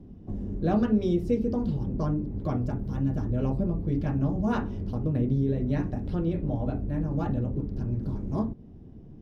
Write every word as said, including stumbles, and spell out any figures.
แล้วมันมีซี่ที่ต้องถอนตอนก่อนจัดฟันอาจารย์เดี๋ยวเราค่อยมาคุยกันเนาะว่าถอนตรงไหนดีอะไรเงี้ยแต่เท่านี้หมอแบบแนะนำว่าเดี๋ยวเราอุดฟันกันก่อนเนาะ